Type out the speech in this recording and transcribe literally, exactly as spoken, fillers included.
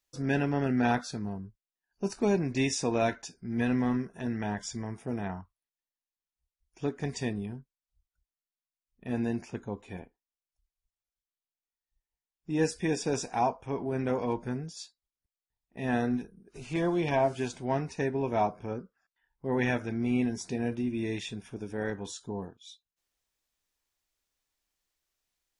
minimum and maximum. Let's go ahead and deselect minimum and maximum for now. Click Continue, and then click OK. The S P S S output window opens, and here we have just one table of output where we have the mean and standard deviation for the variable scores.